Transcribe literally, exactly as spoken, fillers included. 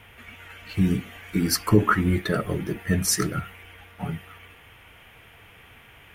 He is co-creator of the Penciler on.